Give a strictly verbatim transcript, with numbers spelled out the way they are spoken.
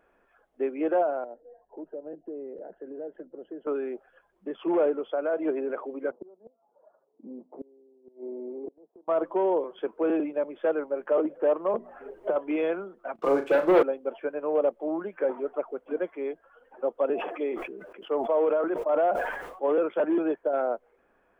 debiera justamente acelerarse el proceso de, de suba de los salarios y de las jubilaciones, y que en ese marco se puede dinamizar el mercado interno, también aprovechando la inversión en obra pública y otras cuestiones que nos parece que, que son favorables para poder salir de esta